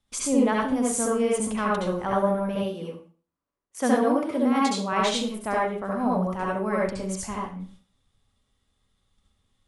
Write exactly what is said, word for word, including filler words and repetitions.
Soon nothing of Sylvia's encounter with Eleanor Mayhew, so no one could imagine why she had started for home without a word to Miss Patton.